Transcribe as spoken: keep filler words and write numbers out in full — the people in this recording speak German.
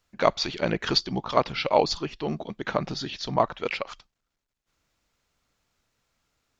gab sich eine christdemokratische Ausrichtung und bekannte sich zur Marktwirtschaft.